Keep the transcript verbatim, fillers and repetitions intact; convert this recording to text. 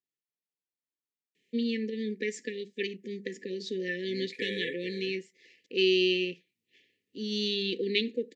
Comiéndome un pescado frito, un pescado sudado, unos Ok. camarones, eh, y una